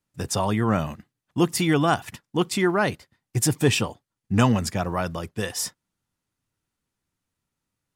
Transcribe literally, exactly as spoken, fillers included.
that's all your own. Look to your left. Look to your right. It's official. No one's got a ride like this.